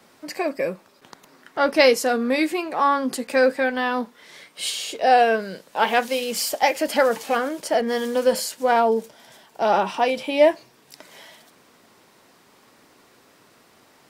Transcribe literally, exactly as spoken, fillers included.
It's Coco. Okay, so moving on to Coco now. Sh um, I have the Exoterra plant and then another swell uh, hide here.